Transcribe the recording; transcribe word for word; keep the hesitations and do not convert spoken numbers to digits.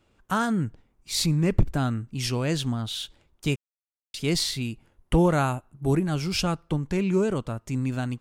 αν συνέπιπταν οι ζωές μας και η σχέση τώρα μπορεί να ζούσα τον τέλειο έρωτα, την ιδανική